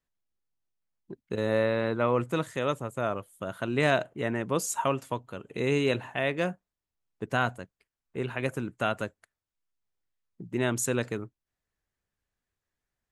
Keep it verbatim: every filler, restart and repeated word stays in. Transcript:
آه، لو قلت لك خيارات هتعرف. خليها يعني، بص حاول تفكر ايه هي الحاجة بتاعتك، ايه الحاجات اللي بتاعتك. اديني امثلة كده.